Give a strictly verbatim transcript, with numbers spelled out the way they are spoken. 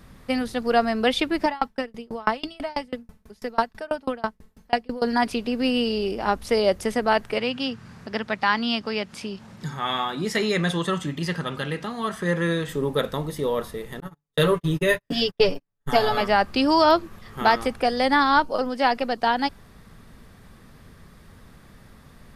लेकिन उसने पूरा मेंबरशिप ही खराब कर दी, वो आ ही नहीं रहा है जिम। उससे बात करो थोड़ा, ताकि बोलना चीटी भी आपसे अच्छे से बात करेगी अगर पटानी है कोई अच्छी। हाँ ये सही है, मैं सोच रहा हूँ चीटी से खत्म कर लेता हूँ और फिर शुरू करता हूँ किसी और से, है ना। चलो ठीक है ठीक है हाँ, चलो मैं जाती हूँ अब। हाँ, बातचीत कर लेना आप और मुझे आके बताना।